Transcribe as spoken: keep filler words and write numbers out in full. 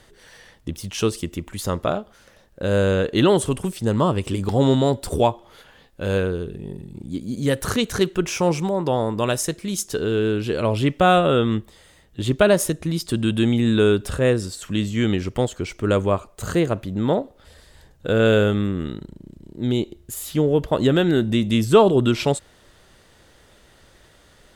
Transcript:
des petites choses qui étaient plus sympas. Euh, et là, on se retrouve finalement avec les grands moments trois. Il euh, y, y a très très peu de changements dans, dans la setlist. Euh, j'ai, alors, j'ai pas, euh, j'ai pas la setlist de deux mille treize sous les yeux, mais je pense que je peux l'avoir très rapidement. Euh, mais si on reprend, il y a même des, des ordres de chansons.